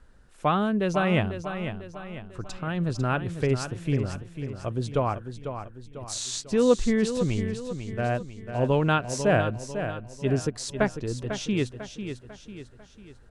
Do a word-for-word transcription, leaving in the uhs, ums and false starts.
Fond as I am, for time has not effaced the feeling of his daughter, it still appears to me that, although not said, it is expected that she is